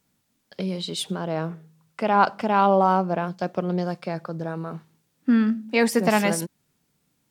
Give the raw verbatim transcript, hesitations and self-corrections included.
Ježišmarja. Král, král Lávra, to je podle mě taky jako drama. Hmm, já už si teda nes...